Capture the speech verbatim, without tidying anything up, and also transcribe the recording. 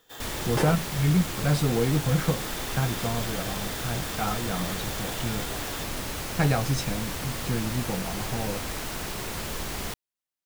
我虽然没领过，但是我一个朋友家里装了这个，然后他家养了之后，就是他养之前就一只狗嘛，然后